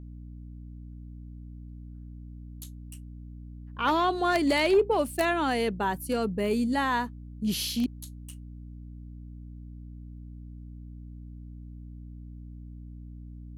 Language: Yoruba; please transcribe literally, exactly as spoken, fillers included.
Àwọn ọmọ ilẹ̀ Íbò fẹ́ràn ẹ̀bà àti ọbẹ̀ ilá ìṣí.